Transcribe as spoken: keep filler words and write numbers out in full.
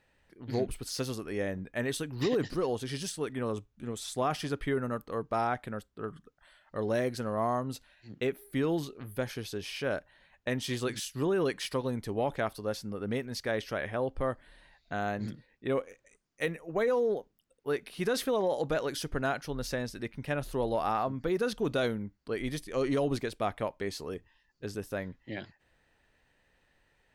ropes with scissors at the end, and it's like really brutal. So she's just like, you know, there's, you know, slashes appearing on her, her back and her, her her legs and her arms. It feels vicious as shit, and she's like really like struggling to walk after this, and the maintenance guys try to help her, and mm-hmm. you know, and while like he does feel a little bit like Supernatural in the sense that they can kind of throw a lot at him, but he does go down. Like he just he always gets back up. Basically, is the thing. Yeah.